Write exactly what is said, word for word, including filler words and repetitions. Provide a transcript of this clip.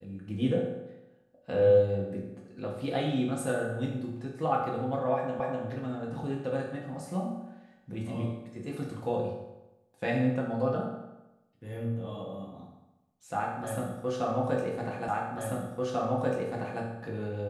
الجديده. آه بت... لو في اي مثلا ويندو بتطلع كده هو مره واحده واحده من غير ما تاخد انت بالك منها اصلا، بت... اه بتتقفل تلقائي. فاهم انت الموضوع ده؟ فهمت، اه اه اه. ساعات مثلا آه، تخش على موقع تلاقيه فتح لك، ساعات مثلا تخش على موقع تلاقيه فتح لك